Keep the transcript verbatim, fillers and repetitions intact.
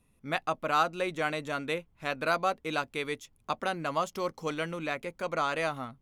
ਮੈਂ ਅਪਰਾਧ ਲਈ ਜਾਣੇ ਜਾਂਦੇ ਹੈਦਰਾਬਾਦ ਇਲਾਕੇ ਵਿੱਚ ਆਪਣਾ ਨਵਾਂ ਸਟੋਰ ਖੋਲ੍ਹਣ ਨੂੰ ਲੈ ਕੇ ਘਬਰਾ ਰਿਹਾ ਹਾਂ।